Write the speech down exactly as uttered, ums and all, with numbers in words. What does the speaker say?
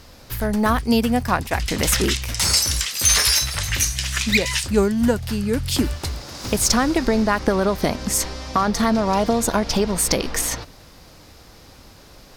for not needing a contractor this week. Yes, you're lucky you're cute. It's time to bring back the little things. On-time arrivals are table stakes.